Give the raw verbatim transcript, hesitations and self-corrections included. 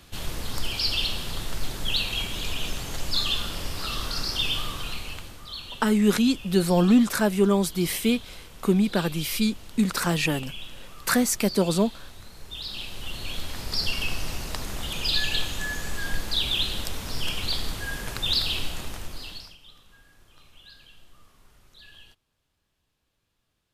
Ahuri devant l'ultra-violence des faits commis par des filles ultra jeunes, treize à quatorze ans.